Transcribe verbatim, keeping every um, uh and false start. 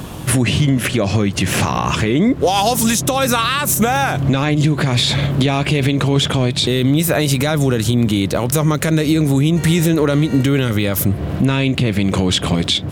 wohin wir heute fahren? Boah, hoffentlich Toys R Us, ne? Nein, Lukas. Ja, Kevin Großkreuz. Äh, mir ist eigentlich egal, wo das hingeht. Hauptsache, man kann da irgendwo hinpieseln oder mit einem Döner werfen. Nein, Kevin Großkreuz.